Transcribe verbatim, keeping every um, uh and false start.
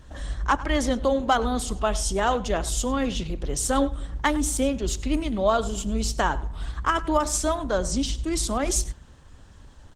apresentou um balanço parcial de ações de repressão a incêndios criminosos no estado. A atuação das instituições